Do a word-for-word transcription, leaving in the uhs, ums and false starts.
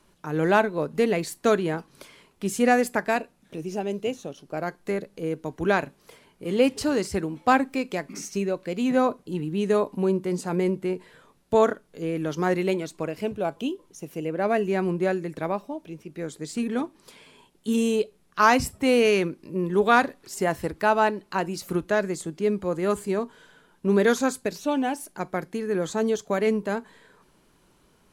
a lo largo de la historia, quisiera destacar precisamente eso, su carácter eh, popular. El hecho de ser un parque que ha sido querido y vivido muy intensamente por eh, los madrileños. Por ejemplo, aquí se celebraba el Día Mundial del Trabajo a principios de siglo y a este lugar se acercaban a disfrutar de su tiempo de ocio numerosas personas a partir de los años cuarenta,